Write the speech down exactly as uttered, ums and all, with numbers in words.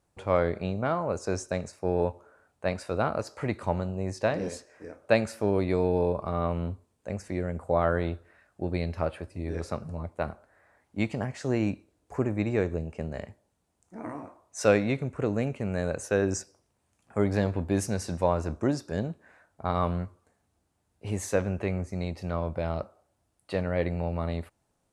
auto email that says thanks for thanks for that. That's pretty common these days. Yeah, yeah. Thanks for your um, thanks for your inquiry. We'll be in touch with you, yeah. or something like that. You can actually put a video link in there. All right. So you can put a link in there that says, for example, Business Advisor Brisbane. Um, here's seven things you need to know about generating more money